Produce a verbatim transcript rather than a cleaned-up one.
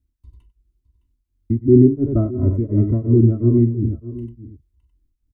ìpele mẹ́ta àti àyíká olómi aró méjì.